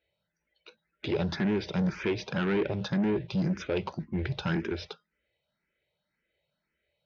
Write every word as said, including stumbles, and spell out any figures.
Die Antenne ist eine Phased-Array-Antenne, die in zwei Gruppen geteilt ist.